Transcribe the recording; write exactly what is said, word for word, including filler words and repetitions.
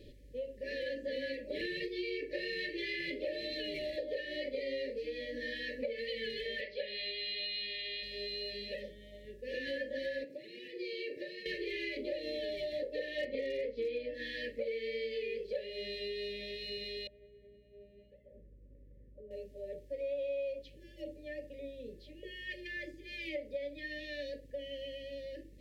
Виходь клич, хлопня клич, моя серденятка.